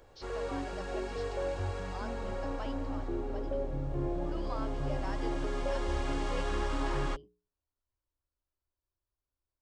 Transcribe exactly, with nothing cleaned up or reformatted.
ಶತಮಾನದ ಪ್ರತಿಷ್ಠೆ ಆಧುನಿಕ ಪೈಥಾನ್ ಬಂದು ಉಳುಮಾವಿಯ ರಾಜಧಾನಿಯಾಗಿ